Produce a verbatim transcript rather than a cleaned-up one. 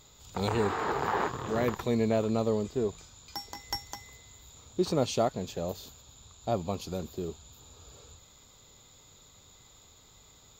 I hear Brad cleaning out another one too. These are not shotgun shells. I have a bunch of them too.